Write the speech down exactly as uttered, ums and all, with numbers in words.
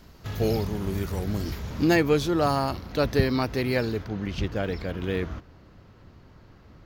poporului român. N-ai văzut la toate materialele publicitare care le